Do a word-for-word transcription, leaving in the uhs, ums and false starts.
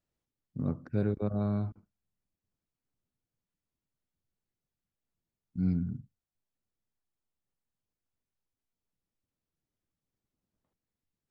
わかるわ。うん。